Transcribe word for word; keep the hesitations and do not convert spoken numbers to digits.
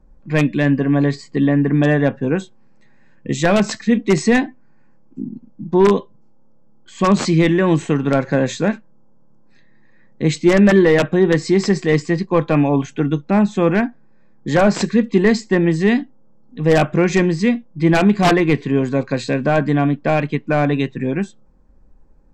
renklendirmeler, stillendirmeler yapıyoruz. JavaScript ise bu son sihirli unsurdur arkadaşlar. H T M L ile yapıyı ve C S S ile estetik ortamı oluşturduktan sonra JavaScript ile sitemizi veya projemizi dinamik hale getiriyoruz arkadaşlar. Daha dinamik, daha hareketli hale getiriyoruz.